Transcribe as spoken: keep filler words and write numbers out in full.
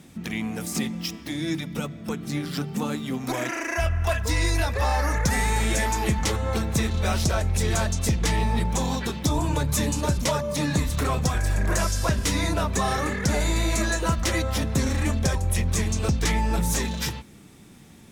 Три на все четыре, пропади же, твою мать. Пропади на пару дней, я не буду тебя ждать, и о тебе не буду думать и на два делить кровать. Пропади на пару дней, или на три, четыре, пять, иди на три, на все четыре.